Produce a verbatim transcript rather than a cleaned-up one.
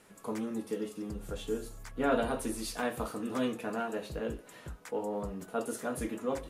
Community-Richtlinien verstößt. Ja, dann hat sie sich einfach einen neuen Kanal erstellt und hat das Ganze gedroppt.